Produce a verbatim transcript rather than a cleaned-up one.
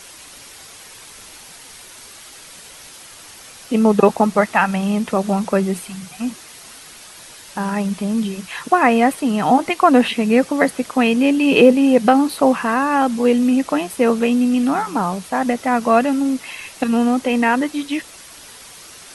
Se mudou o comportamento, alguma coisa assim, né? Ah, entendi. Uai, assim, ontem quando eu cheguei, eu conversei com ele, ele, ele balançou o rabo, ele me reconheceu, veio em mim normal, sabe? Até agora eu não, eu não notei nada de